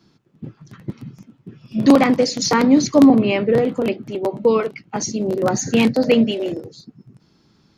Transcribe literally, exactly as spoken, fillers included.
Durante sus años como miembro del colectivo Borg asimiló a cientos de individuos.